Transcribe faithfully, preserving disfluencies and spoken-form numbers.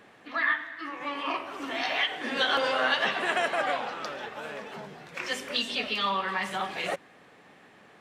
Just me puking all over myself, basically.